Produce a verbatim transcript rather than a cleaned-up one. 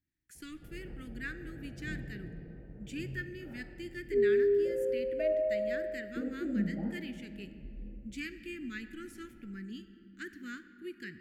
Software પ્રોગ્રામનો વિચાર કરો જે તમને વ્યક્તિગત નાણાકીય સ્ટેટમેન્ટ તૈયાર કરવામાં મદદ કરી શકે, જેમ કે માઇક્રોસોફ્ટ મની અથવા ક્વિકન.